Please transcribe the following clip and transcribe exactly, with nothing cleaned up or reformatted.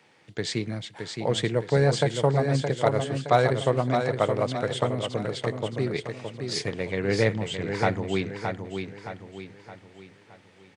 Vecinas, vecinos, o si lo puede hacer solamente para sus padres, solamente para las personas con las que convive, celebraremos el Halloween, Halloween, Halloween, Halloween.